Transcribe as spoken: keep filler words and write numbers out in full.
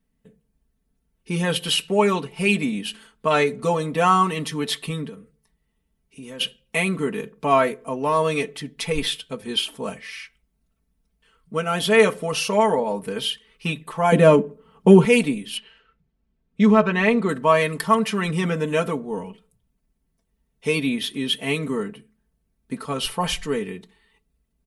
He has despoiled Hades by going down into its kingdom. He has angered it by allowing it to taste of his flesh. When Isaiah foresaw all this, he cried out, "O Hades, you have been angered by encountering him in the netherworld." Hades is angered because frustrated